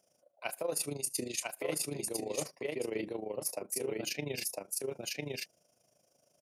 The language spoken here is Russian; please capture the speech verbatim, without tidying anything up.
Осталось вынести лишь пять переговоров, первые переговоров, первые отношения, в отношении